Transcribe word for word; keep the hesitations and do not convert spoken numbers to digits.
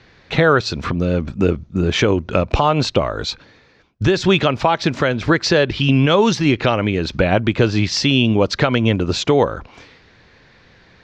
Harrison from the, the, the show uh, Pawn Stars. This week on Fox and Friends, Rick said he knows the economy is bad because he's seeing what's coming into the store.